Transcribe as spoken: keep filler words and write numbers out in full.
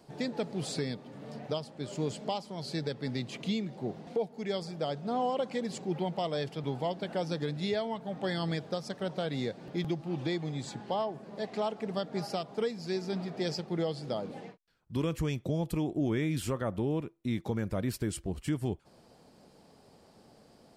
oitenta por cento das pessoas passam a ser dependente químico por curiosidade. Na hora que ele escuta uma palestra do Walter Casagrande e é um acompanhamento da Secretaria e do Poder Municipal, é claro que ele vai pensar três vezes antes de ter essa curiosidade. Durante o encontro, o ex-jogador e comentarista esportivo